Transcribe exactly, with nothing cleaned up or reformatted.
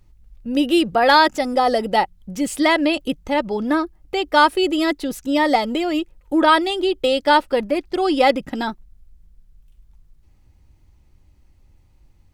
मिगी बड़ा चंगा लगदा ऐ जिसलै में इत्थै बौह्न्नां ते कॉफी दियां चुस्कियां लैंदे होई उड़ानें गी टेक ऑफ करदे ध्रोइयै दिक्खनां।